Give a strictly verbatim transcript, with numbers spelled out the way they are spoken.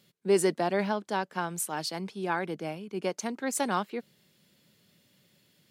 Visit betterhelp.com slash NPR today to get ten percent off your...